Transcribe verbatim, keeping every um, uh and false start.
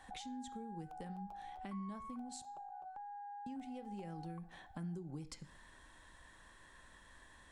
Actions grew with them, and nothing was beauty of the elder and the wit of